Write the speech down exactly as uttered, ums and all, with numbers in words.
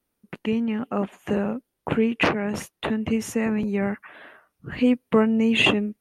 Beginning of the creature's twenty-seven year hibernation